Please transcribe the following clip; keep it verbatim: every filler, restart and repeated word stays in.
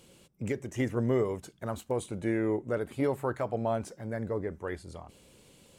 get the teeth removed, and I'm supposed to do let it heal for a couple months and then go get braces on.